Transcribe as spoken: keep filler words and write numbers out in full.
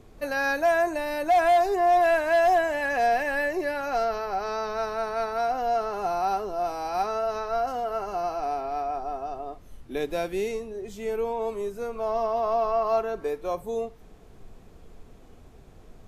لا لا لا لا يا لدوين شيرو مزمار بتوفو